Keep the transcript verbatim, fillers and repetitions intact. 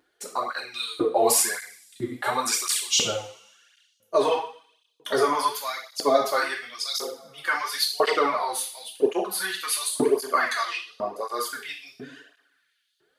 am Ende aussehen? Wie kann man sich das vorstellen? Also, also haben wir so zwei, zwei, zwei Ebenen. Das heißt, wie kann man sich das vorstellen aus, aus Produktsicht? Das hast du im Prinzip eigentlich gerade schon genannt. Das heißt, wir bieten